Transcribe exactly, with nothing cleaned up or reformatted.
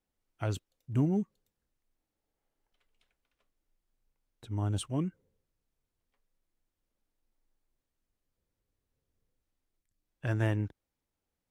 as normal to minus one. And then